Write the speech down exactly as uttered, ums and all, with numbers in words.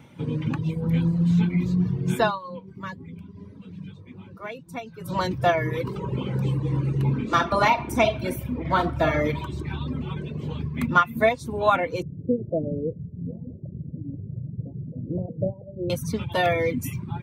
So my gray tank is one third. My black tank is one third. My fresh water is two thirds. My battery is two thirds.